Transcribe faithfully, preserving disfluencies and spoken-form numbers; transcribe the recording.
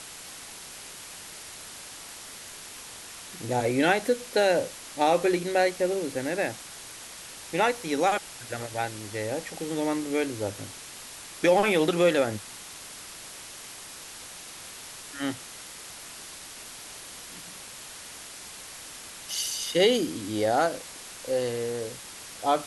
Ya United da Avrupa Ligi'ni belki alır bu sene de. United yıllar ama bence ya. Çok uzun zamandır böyle zaten. Bir on yıldır böyle bence. Hı. Şey ya, e,